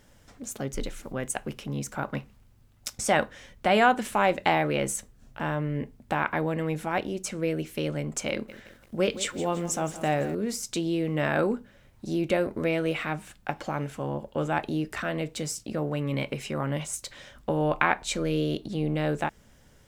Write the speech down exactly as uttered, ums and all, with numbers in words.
There's loads of different words that we can use, can't we? So they are the five areas um, that I want to invite you to really feel into. Which, Which ones, ones of those do you know you don't really have a plan for, or that you kind of just, you're winging it if you're honest, or actually you know that